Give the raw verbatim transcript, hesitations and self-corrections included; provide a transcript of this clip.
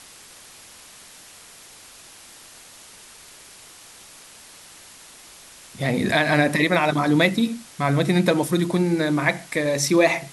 يعني انا أنا تقريبا على معلوماتي معلوماتي ان انت المفروض يكون معاك سي واحد.